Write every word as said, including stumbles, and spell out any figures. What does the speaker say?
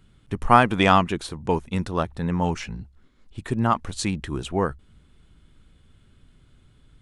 Deprived of the objects of both intellect and emotion, he could not proceed to his work.